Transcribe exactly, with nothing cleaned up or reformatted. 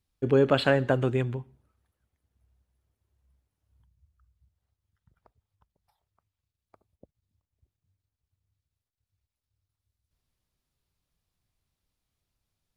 ¿Qué puede pasar en tanto tiempo?